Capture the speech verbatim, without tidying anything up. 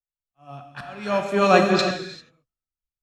Uh, how do y'all feel like this?